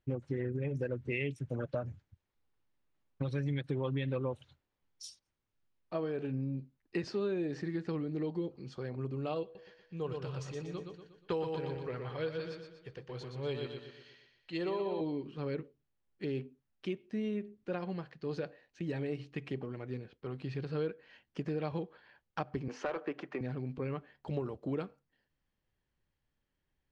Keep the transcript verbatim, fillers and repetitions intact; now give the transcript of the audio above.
lo que, de, de lo que he hecho como tal. No sé si me estoy volviendo loco. A ver, en- eso de decir que estás volviendo loco, eso dejémoslo de un lado, no lo estás haciendo. Todos tenemos problemas a veces, y este puede ser uno de ellos. Quiero saber eh, qué te trajo más que todo, o sea, si ya me dijiste qué problema tienes, pero quisiera saber qué te trajo a pensarte que tenías algún problema como locura.